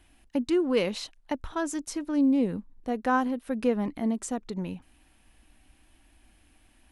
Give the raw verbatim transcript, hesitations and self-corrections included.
I do wish I positively knew that God had forgiven and accepted me.